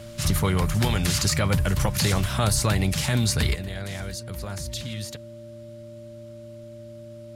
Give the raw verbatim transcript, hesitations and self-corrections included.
fifty-four-year-old woman was discovered at a property on Hurst Lane in Kemsley in the early hours of last Tuesday.